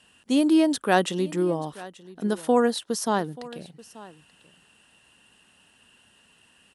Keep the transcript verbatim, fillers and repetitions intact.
The Indians gradually drew off, and the forest was silent again.